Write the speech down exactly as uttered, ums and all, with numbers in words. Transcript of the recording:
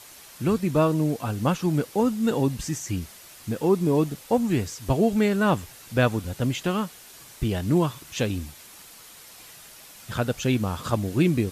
לא דיברנו על משהו מאוד מאוד בסיסי, מאוד מאוד obvious, ברור מאליו, בעבודת המשטרה, פענוח פשעים. אחד הפשעים החמורים ביותר